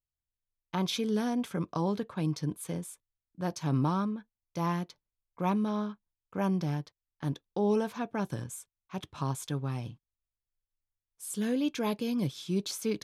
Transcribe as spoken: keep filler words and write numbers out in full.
And she learned from old acquaintances that her mum, dad, grandma, granddad, and all of her brothers had passed away. Slowly dragging a huge suitcase